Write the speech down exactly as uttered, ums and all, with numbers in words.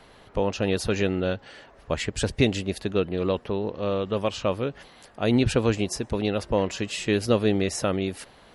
połączenie codzienne właśnie przez pięć dni w tygodniu lotu do Warszawy, a inni przewoźnicy powinni nas połączyć z nowymi miejscami w